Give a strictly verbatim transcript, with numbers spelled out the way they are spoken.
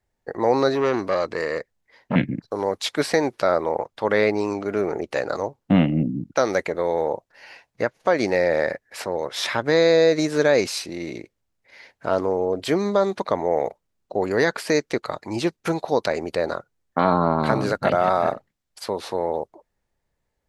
まあ、同じメンバーで、うん。その地区センターのトレーニングルームみたいなの行っうん。たんだけど、やっぱりね、そう、喋りづらいし、あの、順番とかも、こう予約制っていうか、にじゅっぷん交代みたいなああ、感じだかはいはいはら、い。そうそう。